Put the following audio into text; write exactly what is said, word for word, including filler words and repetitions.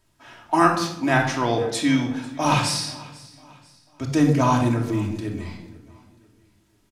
aren't natural to us. But then God intervened, didn't he?